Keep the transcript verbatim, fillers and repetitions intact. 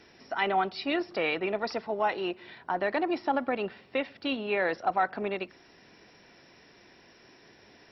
I know on Tuesday, the University of Hawaii, uh, they're going to be celebrating fifty years of our community